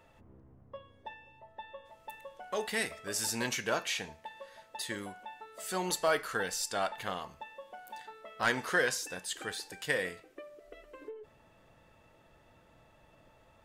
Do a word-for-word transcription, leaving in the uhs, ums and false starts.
Okay, this is an introduction to films by chris dot com. I'm Chris, that's Chris with the K.